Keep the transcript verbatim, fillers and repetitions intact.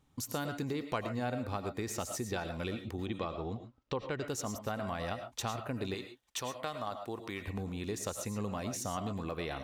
സംസ്ഥാനത്തിന്റെ പടിഞ്ഞാറൻ ഭാഗത്തെ സസ്യജാലങ്ങളിൽ ഭൂരിഭാഗവും തൊട്ടടുത്ത സംസ്ഥാനമായ ഝാർഖണ്ഡിലെ ഛോട്ടാ നാഗ്പൂർ പീഠഭൂമിയിലെ സസ്യങ്ങളുമായി സാമ്യമുള്ളവയാണ്.